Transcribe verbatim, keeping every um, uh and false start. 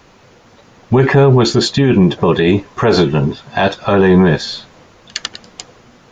Wicker was the student body president at Ole Miss.